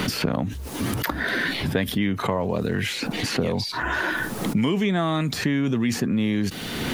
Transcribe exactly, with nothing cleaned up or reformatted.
So thank you, Carl Weathers. So yes. Moving on to the recent news.